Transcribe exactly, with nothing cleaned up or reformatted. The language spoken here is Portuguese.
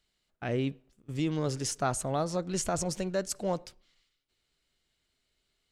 Aí vimos umas licitações lá, só que licitação você tem que dar desconto.